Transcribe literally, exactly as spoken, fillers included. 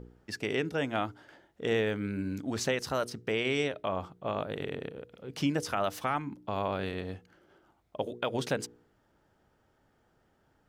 ændringer. Øhm, U S A træder tilbage, og, og øh, Kina træder frem, og, øh, og Rusland